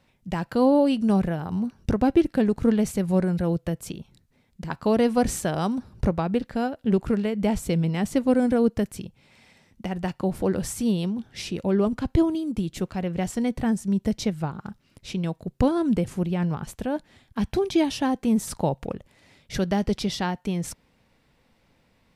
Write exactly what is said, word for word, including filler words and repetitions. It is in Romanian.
Dacă o ignorăm, probabil că lucrurile se vor înrăutăți. Dacă o revărsăm, probabil că lucrurile de asemenea se vor înrăutăți. Dar dacă o folosim și o luăm ca pe un indiciu care vrea să ne transmită ceva și ne ocupăm de furia noastră, atunci ea și-a atins scopul. Și odată ce și-a atins